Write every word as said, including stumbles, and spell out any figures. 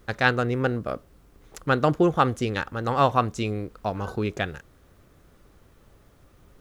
อาการตอนนี้มันแบบมันต้องพูดความจริงอ่ะมันต้องเอาความจริงออกมาคุยกันอ่ะ